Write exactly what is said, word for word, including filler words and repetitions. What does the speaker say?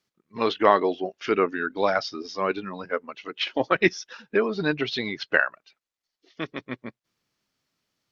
most goggles won't fit over your glasses, so I didn't really have much of a choice. It was an interesting experiment.